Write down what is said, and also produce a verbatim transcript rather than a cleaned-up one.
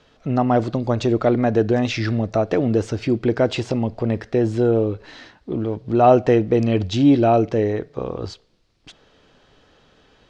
N-am mai avut un concediu ca lumea de doi ani și jumătate, unde să fiu plecat și să mă conectez la alte energii, la alte